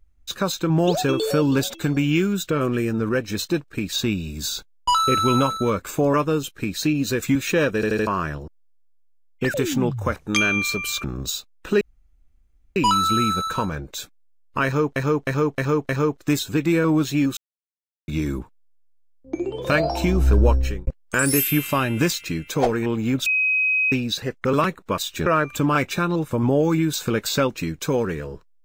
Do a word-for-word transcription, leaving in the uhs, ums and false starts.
Custom autofill list can be used only in the registered P Cs. It will not work for others' P Cs if you share this file. If additional questions and subscriptions, please leave a comment. I hope, I hope, I hope, I hope, I hope this video was useful to you. Thank you for watching, and if you find this tutorial useful, please hit the like button. Subscribe to my channel for more useful Excel tutorial.